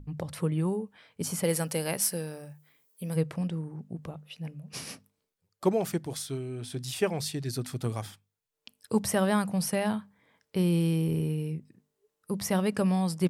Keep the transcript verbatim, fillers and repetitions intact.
mon portfolio. Et si ça les intéresse, euh, ils me répondent ou, ou pas, finalement. Comment on fait pour se, se différencier des autres photographes ? Observer un concert et observer comment on se, dé-